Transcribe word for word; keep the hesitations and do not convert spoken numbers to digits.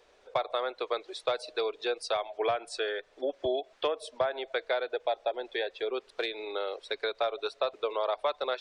Departamentul pentru situații de urgență, ambulanțe, U P U, toți banii pe care departamentul i-a cerut prin secretarul de stat, domnul Arafat, în